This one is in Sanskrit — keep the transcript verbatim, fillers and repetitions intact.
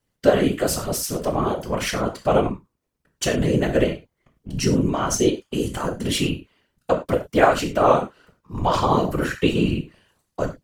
उत्तरैकसहस्रतमात् वर्षात् परं चेन्नैनगरे जून् मासे एतादृशी अप्रत्याशिता महावृष्टिः